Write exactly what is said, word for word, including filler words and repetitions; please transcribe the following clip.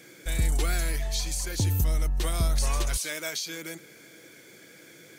Anyway, she said she from the Bronx. I say that shit in